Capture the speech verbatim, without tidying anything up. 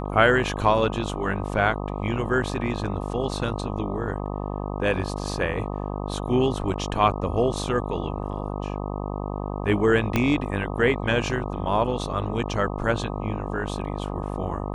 Irish colleges were in fact universities in the full sense of the word, that is to say, schools which taught the whole circle of knowledge. They were indeed, in a great measure, the models on which our present universities were formed.